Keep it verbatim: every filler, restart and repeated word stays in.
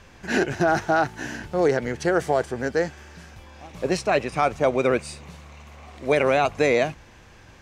Oh, you had me terrified for a minute there. At this stage, it's hard to tell whether it's wetter out there